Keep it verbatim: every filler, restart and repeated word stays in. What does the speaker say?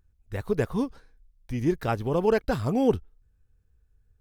দেখো দেখো, তীরের কাছ বরাবর একটা হাঙর!